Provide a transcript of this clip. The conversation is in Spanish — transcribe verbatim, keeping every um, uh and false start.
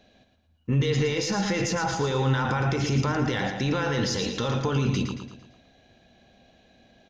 Desde esa fecha fue una participante activa del sector político.